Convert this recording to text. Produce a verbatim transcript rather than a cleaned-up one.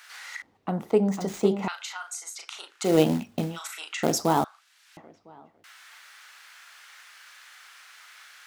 and things and to seek out chances to keep doing in your future as well.